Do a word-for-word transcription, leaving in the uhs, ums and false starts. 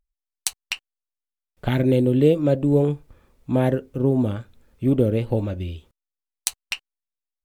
Kar neno lee maduong' mar Ruma yudore Homa Bay.